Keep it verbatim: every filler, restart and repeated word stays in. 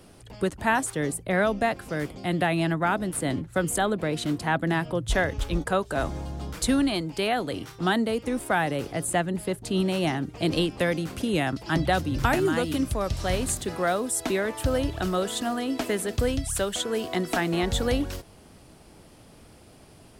with pastors Errol Beckford and Diana Robinson from Celebration Tabernacle Church in Cocoa. Tune in daily, Monday through Friday at seven fifteen a.m. and eight thirty p.m. on W M I E. Are you looking for a place to grow spiritually, emotionally, physically, socially, and financially?